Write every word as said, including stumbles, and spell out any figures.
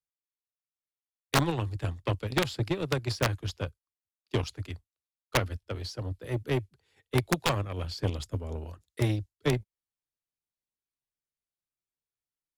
Ei mulla ole mitään paperia. Jossakin jotakin sähköistä jostakin kaivettavissa, mutta ei, ei, ei kukaan ala sellaista valvoa. Ei, ei